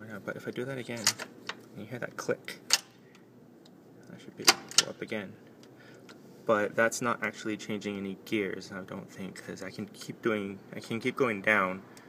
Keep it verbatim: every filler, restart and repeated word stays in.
But if I do that again, and you hear that click, I should be able to go up again. But that's not actually changing any gears, I don't think, because I can keep doing, I can keep going down